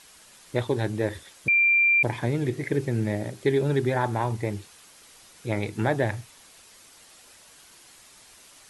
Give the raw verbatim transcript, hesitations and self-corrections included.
ياخد هداف. فرحانين لفكرة إن تيري أونري بيلعب معاهم تاني. يعني مدى